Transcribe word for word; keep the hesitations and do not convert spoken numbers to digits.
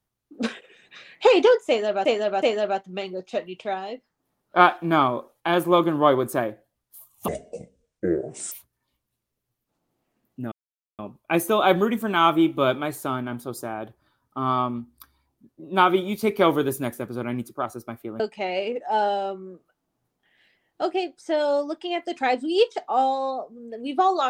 Hey, don't say that about say that about say that about the Mango Chutney Tribe. Uh, no, as Logan Roy would say. No, no. I still I'm rooting for Navi, but my son, I'm so sad. Um, Navi, you take over this next episode. I need to process my feelings. Okay. Um. Okay, so looking at the tribes, we each all we've all lost